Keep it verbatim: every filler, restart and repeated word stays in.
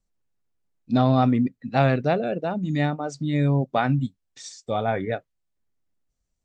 No, a mí, la verdad, la verdad, a mí me da más miedo Bandy, pues, toda la vida.